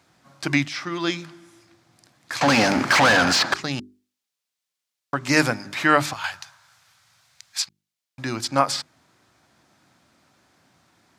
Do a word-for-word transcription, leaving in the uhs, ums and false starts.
to be truly clean, cleansed, clean, forgiven, purified. It's not do. It's not.